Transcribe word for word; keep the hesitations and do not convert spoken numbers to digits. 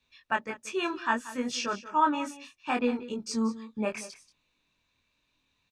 but the team has since showed promise heading into next